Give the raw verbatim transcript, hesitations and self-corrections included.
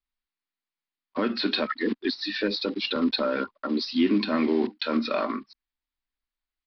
Heutzutage ist sie fester Bestandteil eines jeden Tango-Tanzabends.